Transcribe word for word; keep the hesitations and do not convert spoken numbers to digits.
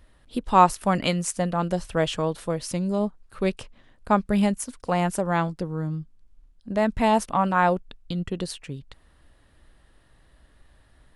He paused for an instant on the threshold for a single, quick, comprehensive glance around the room, then passed on out into the street.